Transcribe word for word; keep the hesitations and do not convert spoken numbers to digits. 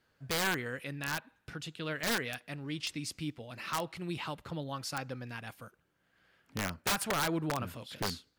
barrier in that particular area and reach these people? And how can we help come alongside them in that effort? Yeah. That's where I would want to yeah, focus.